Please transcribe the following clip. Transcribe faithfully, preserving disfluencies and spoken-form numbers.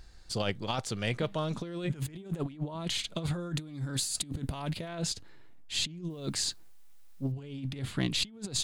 It's like lots of makeup on, clearly. The video that we watched of her doing her stupid podcast, she looks way different. She was a